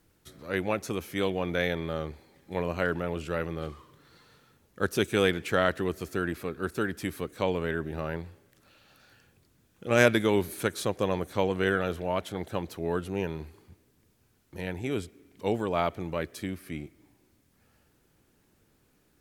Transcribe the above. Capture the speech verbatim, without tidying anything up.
I went to the field one day, and uh, one of the hired men was driving the articulated tractor with the thirty foot or thirty-two foot cultivator behind. And I had to go fix something on the cultivator, and I was watching him come towards me, and man, he was overlapping by two feet.